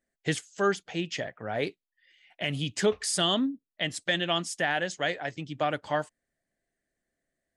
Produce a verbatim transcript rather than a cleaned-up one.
his first paycheck, right? And he took some and spent it on status, right? I think he bought a car